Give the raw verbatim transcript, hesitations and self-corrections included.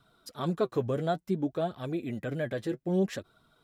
आमकां खबर नात तीं बुकां आमी इंटरनॅटाचेर पळोवंक शकतात.